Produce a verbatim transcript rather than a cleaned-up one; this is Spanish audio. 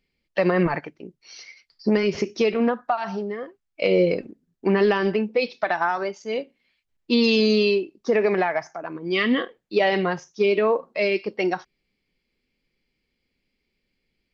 tema de marketing. Entonces me dice, quiero una página, eh, una landing page para A B C y quiero que me la hagas para mañana y además quiero eh, que tenga